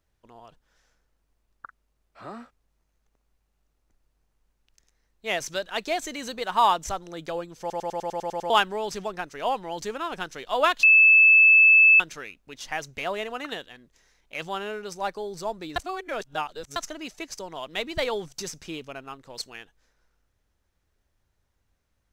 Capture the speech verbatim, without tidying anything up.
Nod. Huh? Yes, but I guess it is a bit hard suddenly going from, from, from, from, from oh, I'm royalty of one country, oh, I'm royalty of another country, oh, actually, country, which has barely anyone in it, and everyone in it is like all zombies. That's very interesting. No, that's going to be fixed or not. Maybe they all disappeared when an Uncos went.